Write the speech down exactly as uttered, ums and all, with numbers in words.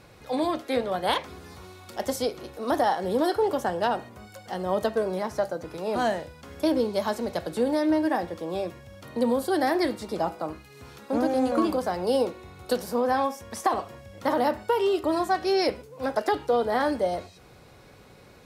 思うっていうのはね、私まだあの山田邦子さんがあの太田プロにいらっしゃった時に、はい、テレビに出始めてやっぱじゅうねんめぐらいの時にでものすごい悩んでる時期があったの。その時に邦子さんにちょっと相談をしたの。だからやっぱりこの先なんかちょっと悩んで